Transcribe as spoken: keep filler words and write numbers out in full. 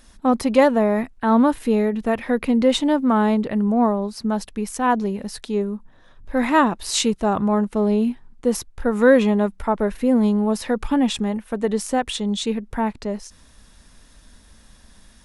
Altogether, Alma feared that her condition of mind and morals must be sadly askew. Perhaps, she thought mournfully, this perversion of proper feeling was her punishment for the deception she had practiced.